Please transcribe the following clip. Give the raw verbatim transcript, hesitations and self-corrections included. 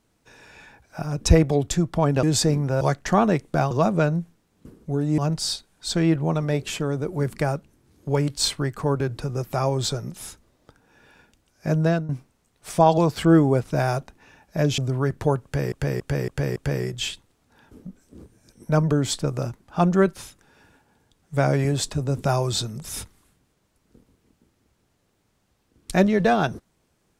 Uh, table two point oh, using the electronic balance eleven, we're once, so you'd want to make sure that we've got weights recorded to the thousandth. And then follow through with that as the report pay, pay, pay, pay, page. Numbers to the hundredth, values to the thousandth. And you're done.